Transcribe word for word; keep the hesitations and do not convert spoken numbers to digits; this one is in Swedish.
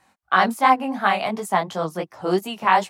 I'm snagging high-end essentials like cozy cashmere